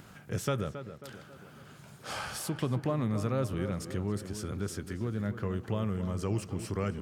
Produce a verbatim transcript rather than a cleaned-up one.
E sada, sukladno planovima za razvoj iranske vojske sedamdesetih godina, kao i planovima za usku suradnju